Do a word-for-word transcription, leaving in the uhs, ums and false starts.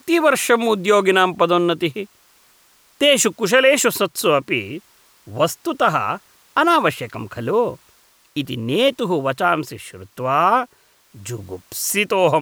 प्रतिवर्षम् उद्योगिनां पदोन्नतिः। तेषु कुशलेषु सत्सु अपि वस्तुतः अनावश्यकं खलु इति नेतुः वचांसि श्रुत्वा जुगुप्सितोऽहम्।